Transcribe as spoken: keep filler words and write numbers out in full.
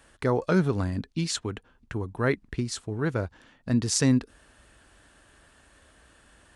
go overland eastward to a great peaceful river, and descend